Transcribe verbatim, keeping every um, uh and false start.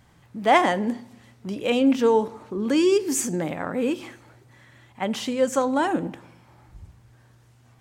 Then the angel leaves Mary, and she is alone.